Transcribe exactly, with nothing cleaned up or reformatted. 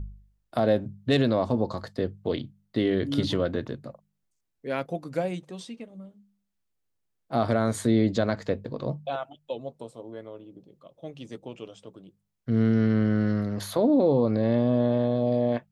あれ出るのはほぼ確定っぽいっていう記事は出てた。いや、国外行ってほしいけどな。あ、フランスじゃなくてってこと？いや、もっともっとそう上のリーグというか、今季絶好調だし、特に。うーん、そうね。